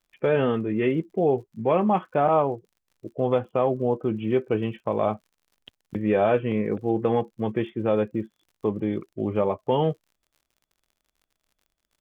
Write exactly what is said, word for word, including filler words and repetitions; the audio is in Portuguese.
esperando. E aí, pô, bora marcar, ou, ou conversar algum outro dia pra gente falar de viagem. Eu vou dar uma, uma pesquisada aqui sobre o Jalapão.